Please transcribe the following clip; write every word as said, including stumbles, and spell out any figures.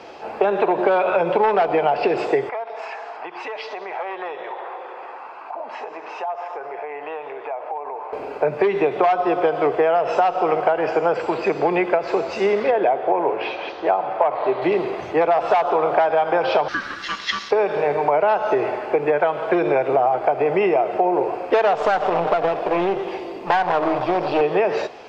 Pentru că într-una din aceste cărți lipsește Mihaileniu. Cum să lipsească Mihaileniu de acolo? Întâi de toate, pentru că era satul în care se născuse bunica soției mele acolo și știam foarte bine. Era satul în care am mers și am țări nenumărate când eram tânăr la Academie acolo. Era satul în care a trăit mama lui George Enescu.